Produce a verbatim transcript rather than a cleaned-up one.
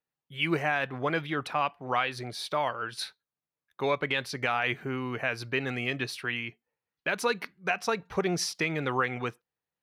you had one of your top rising stars go up against a guy who has been in the industry. That's like that's like putting Sting in the ring with